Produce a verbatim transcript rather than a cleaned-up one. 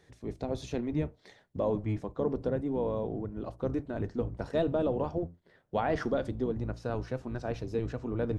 بيفتحوا السوشيال ميديا بقوا بيفكروا بالطريقه دي، وان الافكار دي اتنقلت لهم. تخيل بقى لو راحوا وعاشوا بقى في الدول دي نفسها، وشافوا الناس عايشه ازاي، وشافوا الاولاد